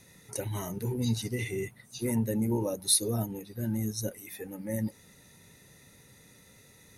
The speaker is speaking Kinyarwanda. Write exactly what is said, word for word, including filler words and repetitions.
Dr Nduhungirehe wenda nibo badusobanurira neza iyi phénomène